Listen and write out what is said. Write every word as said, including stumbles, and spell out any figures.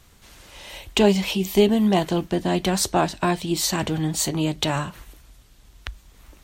Doeddech chi ddim yn meddwl byddai dosbarth ar ddydd Sadwrn yn syniad da.